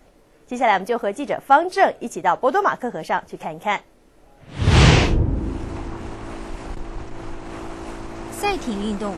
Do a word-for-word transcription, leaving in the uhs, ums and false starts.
接下来我们就和记者方正一起到波多马克河上去看一看。赛艇运动